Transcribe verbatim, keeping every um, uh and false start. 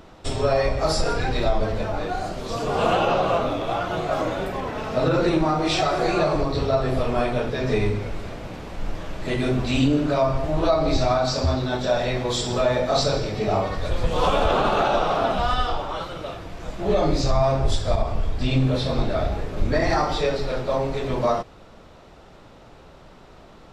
सूरह असर की तिलावत करते हैं। हज़रत इमाम शाफ़ी रहमतुल्लाह अलैहि फरमाया करते थे कि जो दीन का पूरा मिजाज समझना चाहे वो सूरह असर की तिलावत करे। पूरा मिजाज उसका दीन का समझ आ जाए। मैं आपसे अर्ज करता हूँ कि जो बात